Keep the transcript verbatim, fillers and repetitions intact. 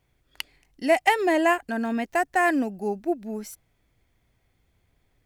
Le eme la, nɔnɔmetata nogo bubu.